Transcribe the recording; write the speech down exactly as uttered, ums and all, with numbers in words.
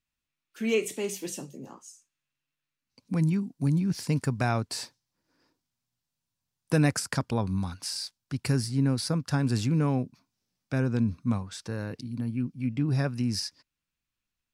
create space for something else. When you when you think about the next couple of months, because, you know, sometimes, as you know better than most, uh, you know, you, you do have these